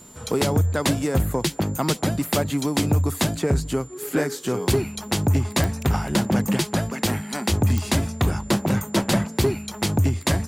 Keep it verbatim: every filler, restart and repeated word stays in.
Oh yeah, what are we here for? I'ma take the faji where we no go features, Joe. Flex, Joe. Eh, eh, ah, like that, like that.